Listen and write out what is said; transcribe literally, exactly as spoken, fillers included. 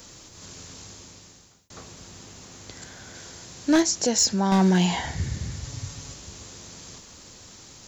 настя с мамой